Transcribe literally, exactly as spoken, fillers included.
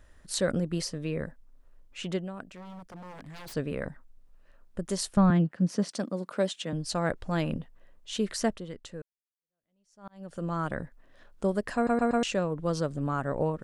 would certainly be severe. She did not dream at the moment how severe. But this fine, consistent little Christian saw it plain. She accepted it too, without any sighing of the martyr, though the courage showed was of the martyr order.